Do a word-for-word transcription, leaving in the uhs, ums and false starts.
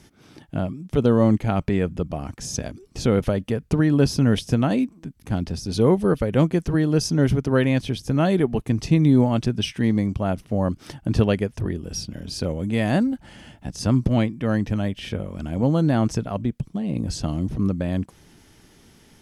um, for their own copy of the box set. So if I get three listeners tonight, the contest is over. If I don't get three listeners with the right answers tonight, it will continue onto the streaming platform until I get three listeners. So again, at some point during tonight's show, and I will announce it, I'll be playing a song from the band